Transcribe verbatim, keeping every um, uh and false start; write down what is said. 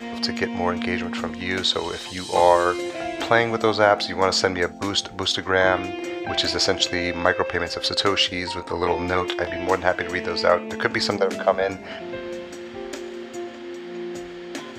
to get more engagement from you. So if you are playing with those apps, you want to send me a boost, Boostagram, which is essentially micropayments of Satoshis with a little note. I'd be more than happy to read those out. There could be some that have come in.